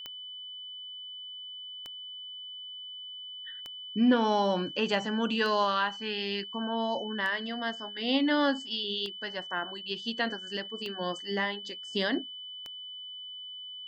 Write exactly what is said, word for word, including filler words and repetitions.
No, ella se murió hace como un año más o menos y pues ya estaba muy viejita, entonces le pusimos la inyección